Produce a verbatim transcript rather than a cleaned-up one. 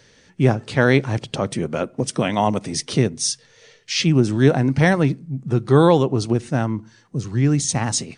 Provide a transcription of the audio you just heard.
Yeah, Carrie, I have to talk to you about what's going on with these kids. She was real, and apparently the girl that was with them was really sassy.